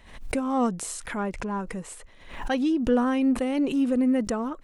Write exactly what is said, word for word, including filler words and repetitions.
"Gods!" cried Glaucus, "are ye blind then, even in the dark?